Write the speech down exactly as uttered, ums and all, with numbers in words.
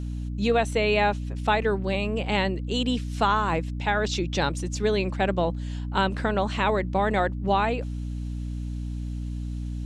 U S A F fighter wing and eighty-five parachute jumps. It's really incredible. Um, Colonel Howard Barnard, why